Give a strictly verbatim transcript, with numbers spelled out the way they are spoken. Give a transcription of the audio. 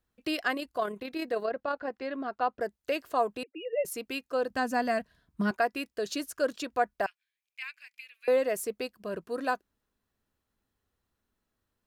T आनी quantity दवरपा खातीर म्हाका प्रत्येक फावटी ती रेसिपी करता जाल्यार म्हाका ती तशीच करची पडटा त्या खातीर वेळ रेसिपीक भरपूर लाग